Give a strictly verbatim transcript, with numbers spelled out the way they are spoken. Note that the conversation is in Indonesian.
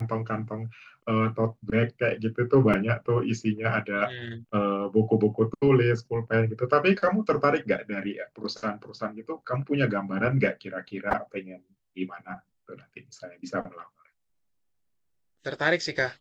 kantong-kantong uh, tote bag kayak gitu tuh banyak tuh isinya ada hmm. uh, buku-buku tulis, pulpen gitu. Tapi kamu tertarik nggak dari perusahaan-perusahaan gitu? Kamu punya gambaran nggak kira-kira pengen gimana tuh nanti misalnya bisa melamar? Tertarik sih Kak.